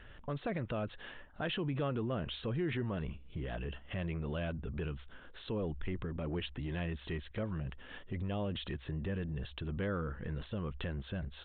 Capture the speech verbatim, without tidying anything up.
On second thoughts, I shall be gone to lunch, so here's your money," he added, handing the lad the bit of soiled paper by which the United States government acknowledged its indebtedness to the bearer in the sum of ten cents.